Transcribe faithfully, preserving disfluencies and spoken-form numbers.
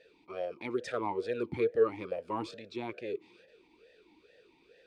Um, every time I was in the paper, I had my varsity jacket.